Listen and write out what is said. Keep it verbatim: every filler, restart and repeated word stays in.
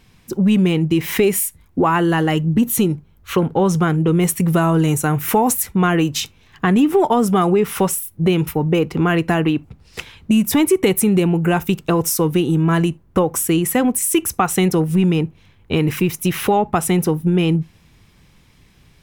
women dey face wahala like beating from husband, domestic violence and forced marriage, and even husband wey force them for bed, marital rape. The twenty thirteen Demographic Health Survey in Mali talk say seventy-six percent of women and fifty-four percent of men